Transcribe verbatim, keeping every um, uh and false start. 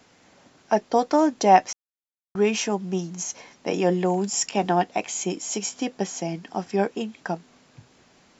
A total debt ratio means that your loans cannot exceed sixty percent of your income